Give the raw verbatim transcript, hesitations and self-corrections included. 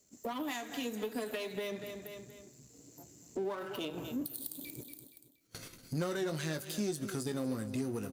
don't have kids because they've been working. No, they don't have kids because they don't want to deal with a